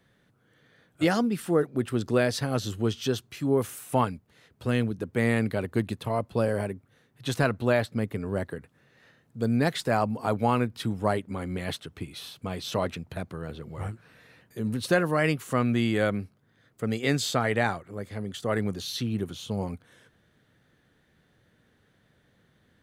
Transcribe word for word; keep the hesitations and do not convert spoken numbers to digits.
The album before it, which was Glass Houses, was just pure fun. Playing with the band, got a good guitar player, had a, just had a blast making the record. The next album, I wanted to write my masterpiece, my Sergeant Pepper, as it were. Right. And instead of writing from the um, from the inside out, like having starting with a seed of a song,